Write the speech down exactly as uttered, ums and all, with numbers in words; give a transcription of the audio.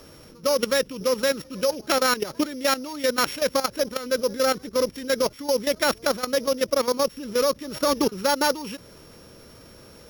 do odwetu, do zemsty, do ukarania, który mianuje na szefa Centralnego Biura Antykorupcyjnego człowieka skazanego nieprawomocnym wyrokiem sądu za nadużycie.